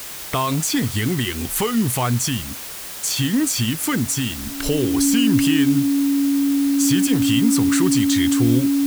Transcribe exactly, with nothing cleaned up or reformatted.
党建引领风帆进，擎旗奋进破新篇。习近平总书记指出，